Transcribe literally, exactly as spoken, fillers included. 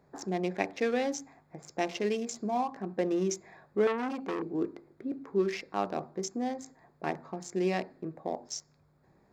As manufacturers, especially small companies, worry they would be pushed out of business by costlier imports.